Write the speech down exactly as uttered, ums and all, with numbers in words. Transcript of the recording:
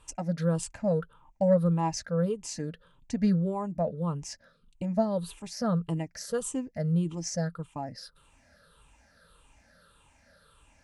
of a dress coat or of a masquerade suit to be worn but once involves for some an excessive and needless sacrifice.